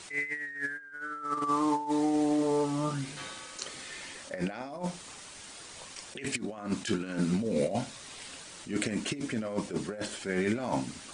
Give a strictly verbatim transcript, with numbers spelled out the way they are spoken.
And now, if you want to learn more, you can keep, you know, the breath very long.